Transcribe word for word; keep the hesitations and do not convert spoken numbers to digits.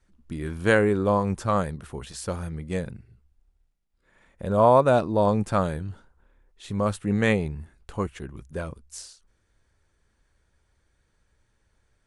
be a very long time before she saw him again. And all that long time she must remain tortured with doubts.